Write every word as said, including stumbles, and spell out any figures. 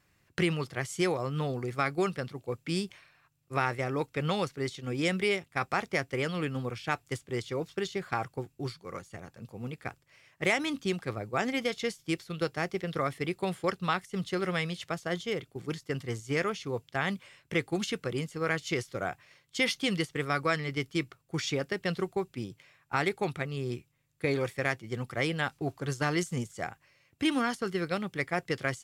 Primul traseu al noului vagon pentru copii va avea loc pe nouăsprezece noiembrie ca parte a trenului numărul șaptesprezece optsprezece Harkov-Užhorod, se arată în comunicat. Reamintim că vagoanele de acest tip sunt dotate pentru a oferi confort maxim celor mai mici pasageri, cu vârste între zero și opt ani, precum și părinților acestora. Ce știm despre vagoanele de tip cușetă pentru copii ale companiei căilor ferate din Ucraina, Ukrzaliznytsia? Primul astfel de vagon a plecat pe traseu